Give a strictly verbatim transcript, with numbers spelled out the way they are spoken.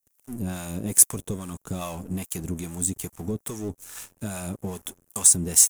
eksportovano kao neke druge muzike, pogotovo od osamdesetih